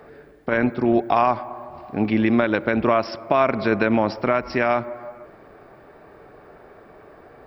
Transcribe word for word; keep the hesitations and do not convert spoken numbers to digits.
pentru a, în ghilimele, pentru a sparge demonstrația